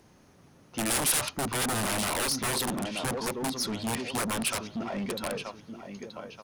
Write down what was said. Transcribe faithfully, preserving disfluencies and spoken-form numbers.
Die Mannschaften wurden in einer Auslosung in vier Gruppen zu je vier Mannschaften eingeteilt.